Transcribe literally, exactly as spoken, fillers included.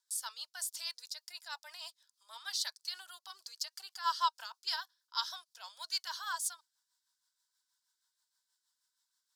समीपस्थे द्विचक्रिकापणे मम शक्त्यनुरूपं द्विचक्रिकाः प्राप्य अहं प्रमुदितः आसम्।